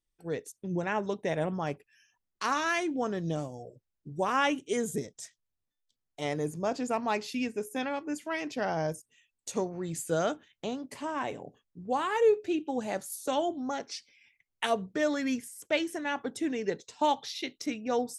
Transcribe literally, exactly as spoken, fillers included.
grits. When I looked at it, I'm like, I want to know, why is it? And as much as I'm like, she is the center of this franchise, Teresa and Kyle, why do people have so much ability, space, and opportunity to talk shit to your